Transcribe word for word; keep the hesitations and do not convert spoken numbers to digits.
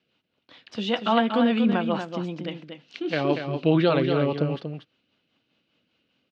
Což je, Což ale, jako ale nevíme, nevíme vlastně nikdy. nikdy. Jo, bohužel nevíme o tom.